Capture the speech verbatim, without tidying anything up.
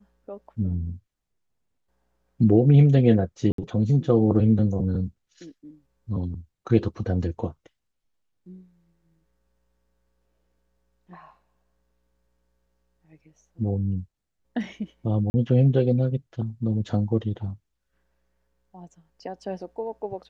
그렇구나. 음, 몸이 힘든 게 낫지, 음, 정신적으로 힘든 거는, 음, 음, 어, 그게 더 부담될 것 같아. 음. 아, 알겠어. 몸이, 아, 몸이 좀 힘들긴 하겠다. 너무 장거리라. 맞아. 지하철에서 꾸벅꾸벅